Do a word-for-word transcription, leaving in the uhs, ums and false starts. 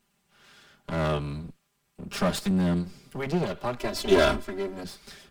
um, trusting them. We did a podcast about yeah. forgiveness.